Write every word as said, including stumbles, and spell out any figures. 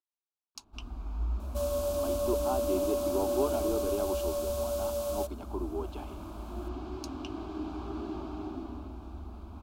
Maitũ anjĩrire igongona rĩothe rĩa gũcokia mwana no nginya kũrugwo njahĩ.